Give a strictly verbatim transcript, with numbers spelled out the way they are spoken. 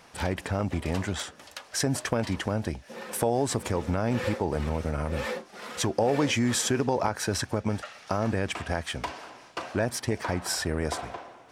Height can be dangerous. Since twenty twenty, falls have killed nine people in Northern Ireland. So always use suitable access equipment and edge protection. Let's take heights seriously.